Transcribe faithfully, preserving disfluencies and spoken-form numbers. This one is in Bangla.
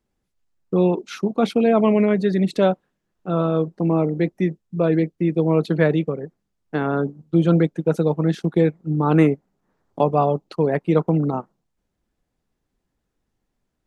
তো সুখ আসলে আমার মনে হয় যে জিনিসটা আহ, তোমার ব্যক্তি বাই ব্যক্তি তোমার হচ্ছে ভ্যারি করে। আহ, দুইজন ব্যক্তির কাছে কখনোই সুখের মানে বা অর্থ একই রকম না।